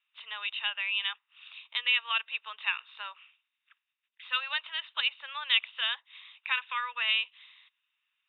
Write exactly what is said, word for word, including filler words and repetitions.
to know each other, you know, and they have a lot of people in town, so so we went to this place in Lenexa, kind of far away,